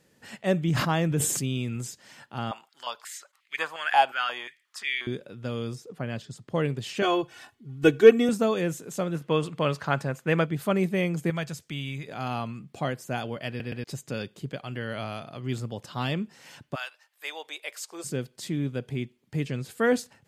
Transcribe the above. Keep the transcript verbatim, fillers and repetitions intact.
and behind the scenes um, looks. We definitely want to add value to those financially supporting the show. The good news, though, is some of this bonus content, they might be funny things. They might just be um, parts that were edited just to keep it under uh, a reasonable time. But they will be exclusive to the pa- patrons first.